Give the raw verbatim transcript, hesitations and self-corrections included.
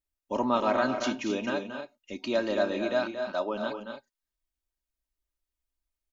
Horma garrantzitsuenak, ekialdera begira dagoenak,